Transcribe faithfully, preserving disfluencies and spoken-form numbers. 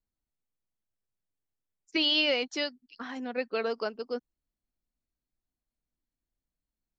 Sí, de hecho, ay, no recuerdo cuánto costó.